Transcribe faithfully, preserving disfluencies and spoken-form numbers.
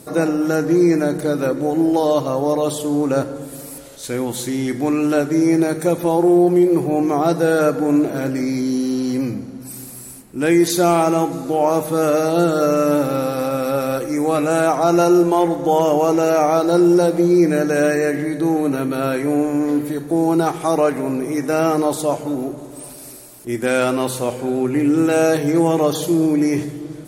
الذين كذبوا الله ورسوله سيصيب الذين كفروا منهم عذاب أليم ليس على الضعفاء ولا على المرضى ولا على الذين لا يجدون ما ينفقون حرج إذا نصحوا إذا نصحوا لله ورسوله